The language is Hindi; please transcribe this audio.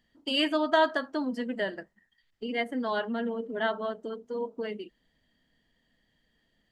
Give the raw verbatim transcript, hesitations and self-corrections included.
तेज होता तब तो मुझे भी डर लगता है, लेकिन ऐसे नॉर्मल हो थोड़ा बहुत हो तो कोई दिक्कत।